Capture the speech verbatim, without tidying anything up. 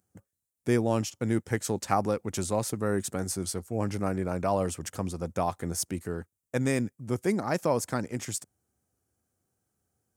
they launched a new Pixel tablet, which is also very expensive. So four hundred ninety-nine dollars, which comes with a dock and a speaker. And then the thing I thought was kind of interesting